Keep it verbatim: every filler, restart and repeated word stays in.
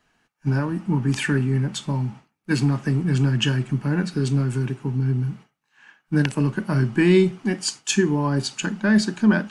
and that will be three units long. There's nothing, there's no J component, so there's no vertical movement. And then if I look at O B, it's two Y subtract A, so come out